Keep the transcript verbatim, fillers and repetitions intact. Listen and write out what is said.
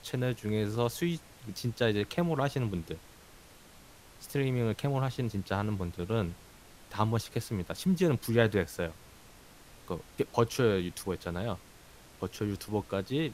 채널 중에서 스위 진짜 이제 캐모를 하시는 분들, 스트리밍을 캐모를 하시는 진짜 하는 분들은 다 한 번씩 했습니다. 심지어는 브이알도 했어요. 그 버추얼 유튜버 있잖아요. 버추얼 유튜버까지